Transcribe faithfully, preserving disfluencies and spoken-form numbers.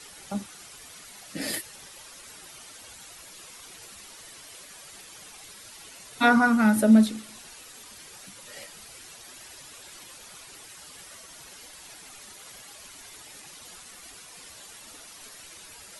हाँ हाँ हाँ, समझ।